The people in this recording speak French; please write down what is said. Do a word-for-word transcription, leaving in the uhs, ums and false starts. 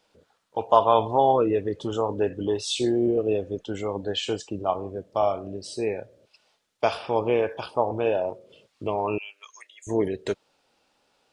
Auparavant, il y avait toujours des blessures, il y avait toujours des choses qui n'arrivaient pas à le laisser euh, perforer, performer euh, dans le haut niveau. Il était